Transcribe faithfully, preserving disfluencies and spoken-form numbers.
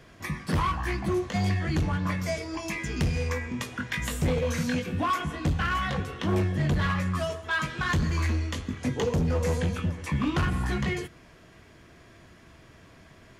Talking to everyone that they meet here, saying it wasn't I who denied your family. Oh no, must have been